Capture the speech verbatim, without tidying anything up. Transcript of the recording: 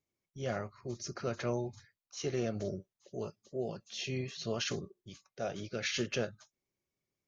伊尔库茨克州切列姆沃区所属的一个市镇。